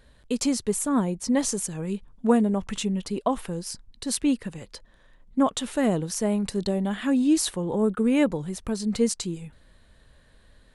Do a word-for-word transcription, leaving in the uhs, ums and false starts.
It is besides necessary, when an opportunity offers, to speak of it, not to fail of saying to the donor how useful or agreeable his present is to you.